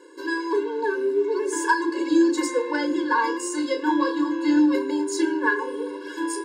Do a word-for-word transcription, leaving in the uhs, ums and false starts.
I look at you just the way you like, so you know what you'll do with me tonight.